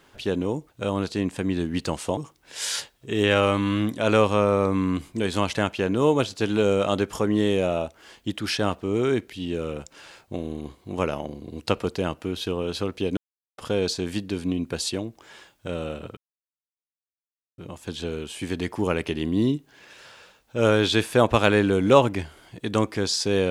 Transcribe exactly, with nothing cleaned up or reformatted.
piano. Euh, on était une famille de huit enfants. Et euh, alors, euh, ils ont acheté un piano. Moi, j'étais le, un des premiers à y toucher un peu. Et puis, euh, on, voilà, on, on tapotait un peu sur, sur le piano. Après, c'est vite devenu une passion. Euh, en fait, je suivais des cours à l'académie. Euh, j'ai fait en parallèle l'orgue. Et donc, c'est